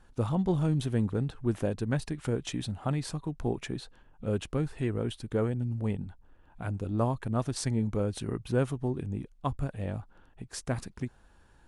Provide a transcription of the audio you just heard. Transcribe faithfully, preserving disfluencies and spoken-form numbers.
The humble homes of England, with their domestic virtues and honeysuckle porches, urge both heroes to go in and win, and the lark and other singing birds are observable in the upper air, ecstatically.